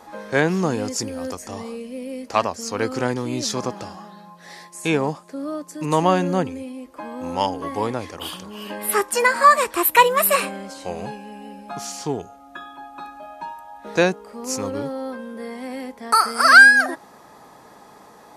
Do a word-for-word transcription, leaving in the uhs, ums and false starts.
変なやつに当たった。ただそれくらいの印象だった。いいよ。名前何？まあ覚えないだろうけど。そっちの方が助かります。あ、そう。で、つなぐ？あ、あ